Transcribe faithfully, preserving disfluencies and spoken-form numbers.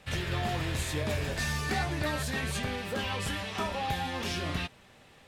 Dans le ciel, perdu dans ses yeux verts et orange.